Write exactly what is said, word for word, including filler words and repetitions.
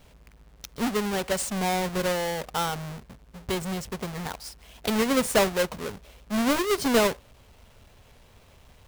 even like a small little um, business within your house, and you're going to sell locally, you really need to know